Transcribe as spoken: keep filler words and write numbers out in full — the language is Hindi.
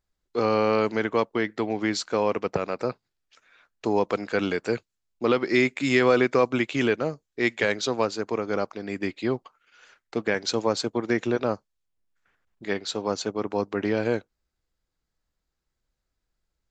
अ, मेरे को आपको एक दो मूवीज का और बताना था, तो वो अपन कर लेते। मतलब एक ये वाले तो आप लिख ही लेना। एक गैंग्स ऑफ वासेपुर, अगर आपने नहीं देखी हो तो गैंग्स ऑफ वासेपुर देख लेना। गैंग्स ऑफ वासेपुर बहुत बढ़िया है।